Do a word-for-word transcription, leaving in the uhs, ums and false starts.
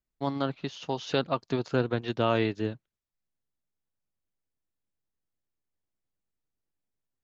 zamanlarki sosyal aktiviteler bence daha iyiydi.